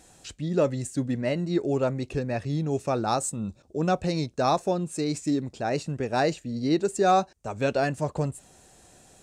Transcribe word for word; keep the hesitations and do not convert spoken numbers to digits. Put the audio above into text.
Spieler wie Zubimendi oder Mikel Merino verlassen. Unabhängig davon sehe ich sie im gleichen Bereich wie jedes Jahr. Da wird einfach konstant